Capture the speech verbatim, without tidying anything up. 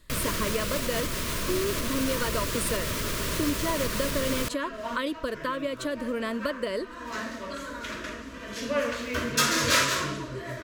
सहाय्याबद्दल खूप धन्यवाद ऑफिसर. तुमच्या रद्द करण्याच्या आणि परताव्याच्या धोरणांबद्दल